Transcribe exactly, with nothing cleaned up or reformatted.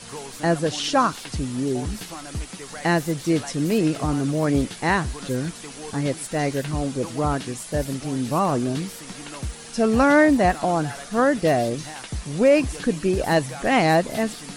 as a shock to you, as it did to me on the morning after I had staggered home with Roger's seventeen volumes, to learn that on her day, wigs could be as bad as